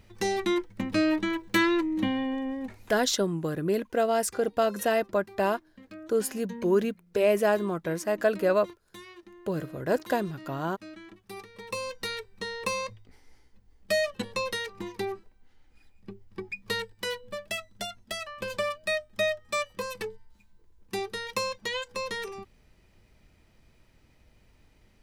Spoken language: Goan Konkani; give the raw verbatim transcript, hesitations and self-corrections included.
आतां शंबर मेल प्रवास करपाक जाय पडटा तसली बरी पेजाद मोटारसायकल घेवप परवडत काय म्हाका?